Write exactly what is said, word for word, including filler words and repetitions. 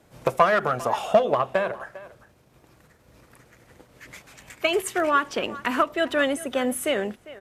the fire burns a whole lot better. Thanks for watching. I hope you'll join us again soon.